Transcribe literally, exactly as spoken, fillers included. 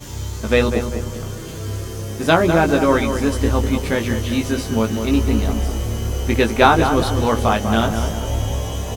Available. Desiring God dot org exists to help you treasure Jesus more than anything else, because God is most glorified in us,